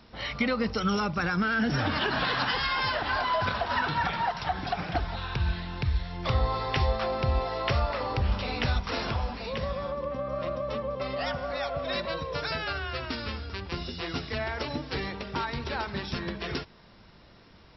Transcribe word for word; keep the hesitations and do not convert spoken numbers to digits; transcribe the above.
Creo que esto no da para más.